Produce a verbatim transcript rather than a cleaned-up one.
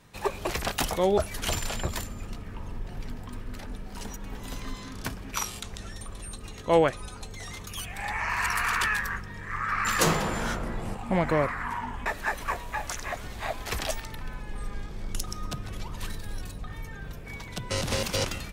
Kau Go away. Oh my god.